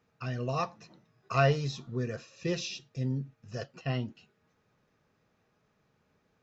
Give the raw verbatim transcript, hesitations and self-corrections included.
I locked eyes with a fish in the tank.